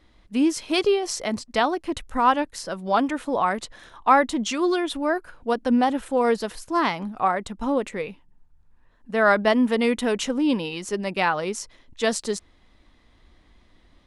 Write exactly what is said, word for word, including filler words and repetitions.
These hideous and delicate products of wonderful art are to jewelers' work what the metaphors of slang are to poetry. There are Benvenuto Cellinis in the galleys, just as